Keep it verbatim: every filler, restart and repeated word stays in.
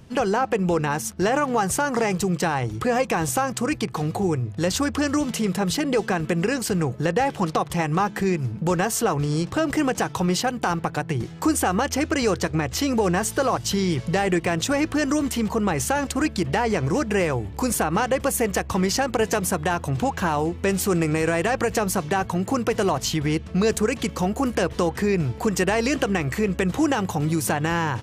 ดอลลาร์เป็นโบนัสและรางวัลสร้างแรงจูงใจเพื่อให้การสร้างธุรกิจของคุณและช่วยเพื่อนร่วมทีมทำเช่นเดียวกันเป็นเรื่องสนุกและได้ผลตอบแทนมากขึ้นโบนัสเหล่านี้เพิ่มขึ้นมาจากคอมมิชชั่นตามปกติคุณสามารถใช้ประโยชน์จากแมทชิ่งโบนัสตลอดชีพได้โดยการช่วยให้เพื่อนร่วมทีมคนใหม่สร้างธุรกิจได้อย่างรวดเร็วคุณสามารถได้เปอร์เซ็นต์จากคอมมิชชั่นประจำสัปดาห์ของพวกเขาเป็นส่วนหนึ่งในรายได้ประจำสัปดาห์ของคุณไปตลอดชีวิตเมื่อธุรกิจของคุณเติบโตขึ้นคุณจะได้เลื่อนตำแหน่งขึ้นเป็นผู้นำของยูซาน่า